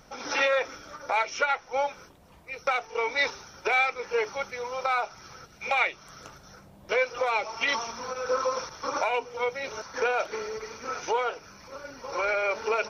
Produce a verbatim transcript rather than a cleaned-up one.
Așa cum mi s-a promis de anul trecut în luna mai. Pentru activ au promis că vor uh, plăti